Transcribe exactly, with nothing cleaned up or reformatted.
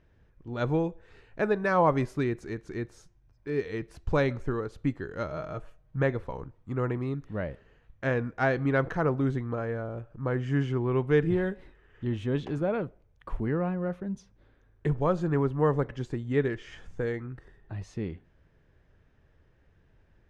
level. And then now obviously it's it's it's it's playing through a speaker, uh, a megaphone. You know what I mean? Right. And I mean I'm kind of losing my uh, my zhuzh a little bit here. Your zhuzh, is that a Queer Eye reference? It wasn't. It was more of like just a Yiddish thing. I see.